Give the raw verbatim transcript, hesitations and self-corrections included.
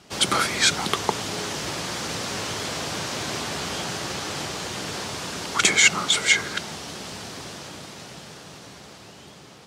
Zbaví sňatku. Utěš nás všechny.